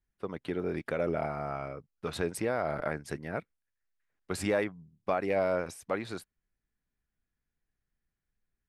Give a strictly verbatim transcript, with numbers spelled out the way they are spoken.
me quiero dedicar a la docencia, a, a enseñar. Pues sí hay varias, varios